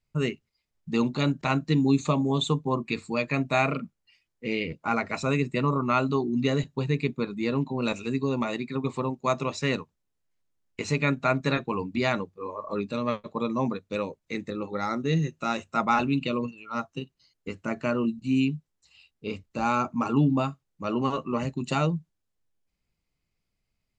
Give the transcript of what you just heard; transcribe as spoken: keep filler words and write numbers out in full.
de, de un cantante muy famoso porque fue a cantar eh, a la casa de Cristiano Ronaldo un día después de que perdieron con el Atlético de Madrid, creo que fueron cuatro a cero. Ese cantante era colombiano, pero ahorita no me acuerdo el nombre, pero entre los grandes está, está Balvin, que ya lo mencionaste, está Karol G, está Maluma. Maluma, ¿lo has escuchado?